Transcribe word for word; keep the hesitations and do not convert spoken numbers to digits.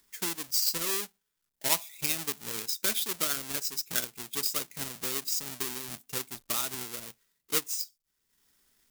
treated so offhandedly, especially by Onesi's character, just like kind of waves somebody in to take his body away. It's